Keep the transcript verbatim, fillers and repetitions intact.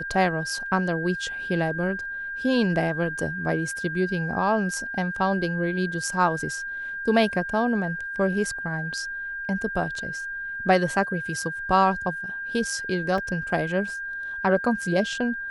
the terrors under which he labored, he endeavored, by distributing alms and founding religious houses, to make atonement for his crimes, and to purchase, by the sacrifice of part of his ill-gotten treasures, a reconciliation